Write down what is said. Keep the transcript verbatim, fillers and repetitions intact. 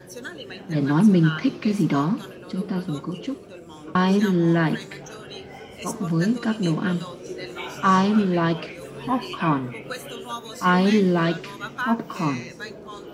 Để nói mình thích cái gì đó, chúng ta dùng cấu trúc I like cộng với các đồ ăn. I like popcorn. I like popcorn.